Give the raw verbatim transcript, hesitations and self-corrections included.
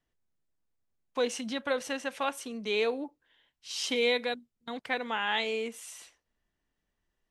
Foi esse dia pra você, você falou assim, deu, chega, não quero mais.